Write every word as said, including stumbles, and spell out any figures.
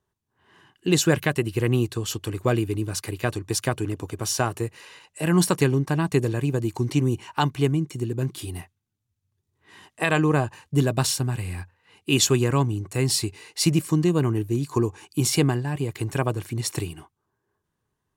Le sue arcate di granito, sotto le quali veniva scaricato il pescato in epoche passate, erano state allontanate dalla riva dei continui ampliamenti delle banchine. Era l'ora della bassa marea e i suoi aromi intensi si diffondevano nel veicolo insieme all'aria che entrava dal finestrino.